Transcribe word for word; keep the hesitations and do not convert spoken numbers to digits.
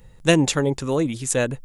Then, turning to the lady, he said,